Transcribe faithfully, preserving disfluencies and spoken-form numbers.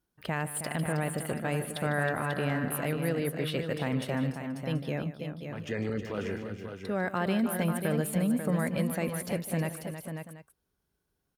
podcast and provide this advice to our audience. I really appreciate the time, Tim. Thank you. My genuine pleasure. To our audience, thanks for listening. For more insights, tips, and next